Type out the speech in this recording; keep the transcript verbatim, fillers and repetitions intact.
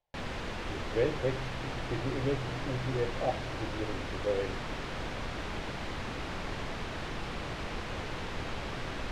Quelltext ist für die Image U T F acht Kodierung zu verwenden.